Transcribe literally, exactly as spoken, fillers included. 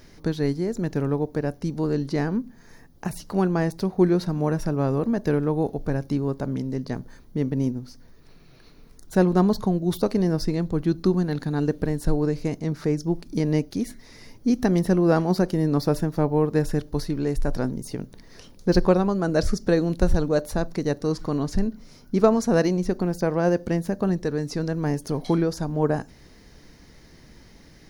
Reyes, meteorólogo operativo del J A M, así como el maestro Julio Zamora Salvador, meteorólogo operativo también del J A M. Bienvenidos. Saludamos con gusto a quienes nos siguen por YouTube en el canal de Prensa U D G, en Facebook y en X, y también saludamos a quienes nos hacen favor de hacer posible esta transmisión. Les recordamos mandar sus preguntas al WhatsApp que ya todos conocen, y vamos a dar inicio con nuestra rueda de prensa con la intervención del maestro Julio Zamora.